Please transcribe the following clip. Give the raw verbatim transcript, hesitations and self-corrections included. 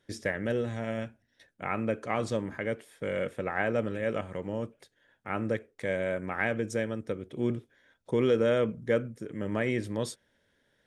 تعملها. عندك أعظم حاجات في في العالم اللي هي الأهرامات. عندك آه، معابد زي ما أنت بتقول. كل ده بجد مميز مصر.